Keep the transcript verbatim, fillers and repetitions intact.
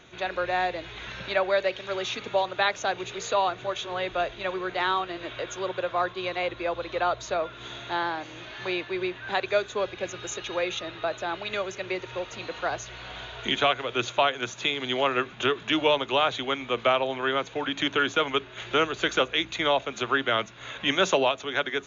Jenna Burdett, and you know where they can really shoot the ball on the backside, which we saw unfortunately. But you know we were down, and it, it's a little bit of our D N A to be able to get up. So um, we, we we had to go to it because of the situation. But um, we knew it was going to be a difficult team to press. You talked about this fight and this team, and you wanted to do well on the glass. You win the battle in the rebounds forty-two thirty-seven, but the number six has eighteen offensive rebounds. You miss a lot, so we had to get